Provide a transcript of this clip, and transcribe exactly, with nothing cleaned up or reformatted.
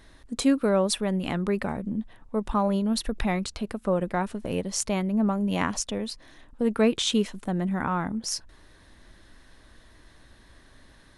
The two girls were in the Embry garden, where Pauline was preparing to take a photograph of Ada standing among the asters, with a great sheaf of them in her arms.